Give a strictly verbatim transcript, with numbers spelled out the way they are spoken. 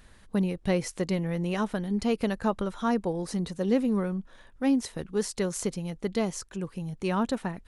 When he had placed the dinner in the oven and taken a couple of highballs into the living room, Rainsford was still sitting at the desk looking at the artifact.